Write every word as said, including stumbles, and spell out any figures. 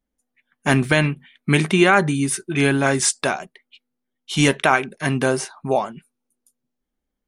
And when Miltiades realized that, he attacked and thus won.